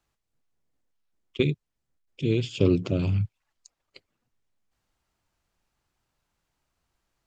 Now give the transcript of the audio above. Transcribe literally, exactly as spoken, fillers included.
ते, तेज चलता है।